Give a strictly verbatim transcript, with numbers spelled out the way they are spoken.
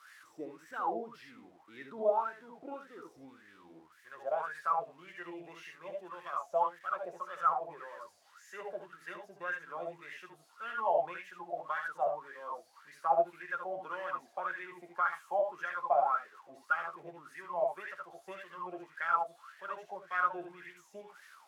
com saúde, Eduardo Patrocínio. Minas Gerais está um líder em investimento e inovação para a questão das arboviroses. Cerca de duzentos e dez milhões investidos anualmente no combate às arboviroses. O estado que lida com drones para verificar focos de água parada. O estado que reduziu noventa por cento o número de casos quando a gente compara dois mil e vinte e cinco